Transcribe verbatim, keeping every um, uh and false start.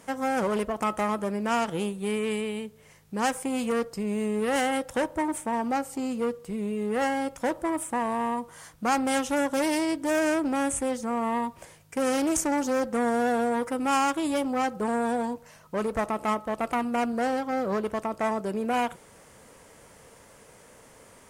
Oh, les portentants de mes mariés. Ma fille, tu es trop enfant, ma fille, tu es trop enfant. Ma mère, j'aurai demain seize ans. Que n'y songe donc, mariez-moi donc. Oh, les portentants, portentants, ma mère, oh, les portentants de mi mari.